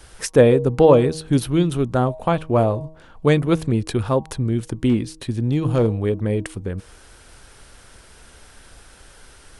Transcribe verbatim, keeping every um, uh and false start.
Next day, the boys, whose wounds were now quite well, went with me to help to move the bees to the new home we had made for them.